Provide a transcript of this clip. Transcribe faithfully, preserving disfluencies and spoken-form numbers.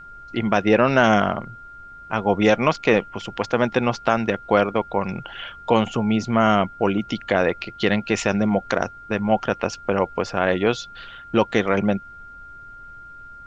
invadieron a, a gobiernos que pues supuestamente no están de acuerdo con, con su misma política de que quieren que sean democra- demócratas, pero pues a ellos lo que realmente